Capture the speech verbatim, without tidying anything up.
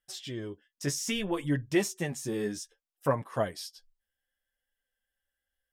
you to see what your distance is from Christ.